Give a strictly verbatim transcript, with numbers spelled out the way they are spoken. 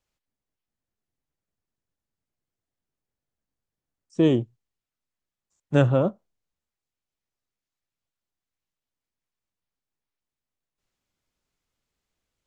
Sei. Aham.